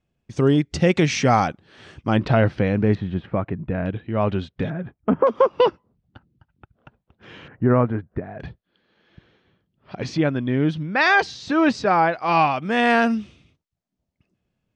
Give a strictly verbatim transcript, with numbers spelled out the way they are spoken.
Three, take a shot. My entire fan base is just fucking dead. You're all just dead. You're all just dead. I see on the news, mass suicide. Oh, man.